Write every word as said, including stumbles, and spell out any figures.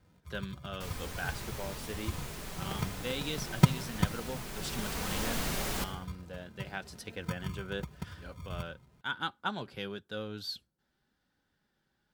them of a basketball city. Um, Vegas, I think, is inevitable. There's too much money there um, that they have to take advantage of it. Yep. But I, I, I'm okay with those.